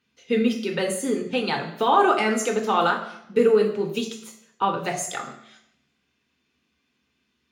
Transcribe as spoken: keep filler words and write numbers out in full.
Hur mycket bensinpengar var och en ska betala beroende på vikt av väskan.